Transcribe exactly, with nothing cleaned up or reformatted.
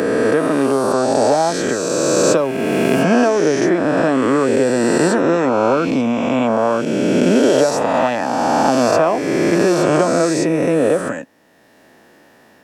differently for a disaster. So if you know the treatment plan that you were given isn't really working anymore, you adjust the plan. Can you tell? Because you don't notice anything different.